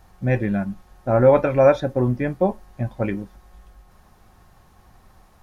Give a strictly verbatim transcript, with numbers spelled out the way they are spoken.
Maryland, para luego trasladarse por un tiempo en Hollywood.